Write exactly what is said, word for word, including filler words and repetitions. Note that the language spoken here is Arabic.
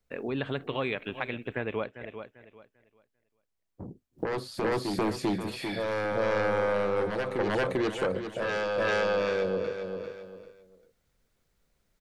وايه اللي خلاك تغير للحاجه اللي انت فيها دلوقتي يعني؟ بص يا بص يا سيدي، سيدي، آه، الموضوع كبير الموضوع شوية. كبير شوية. آه، آه،